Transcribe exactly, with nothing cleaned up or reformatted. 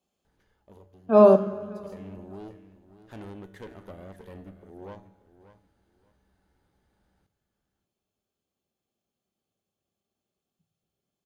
Og hvor bruger vi den på den måde har noget med køn at gøre, hvordan vi bruger